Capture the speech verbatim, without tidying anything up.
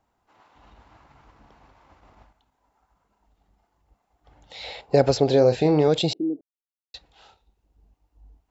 Я посмотрела фильм, мне очень сильно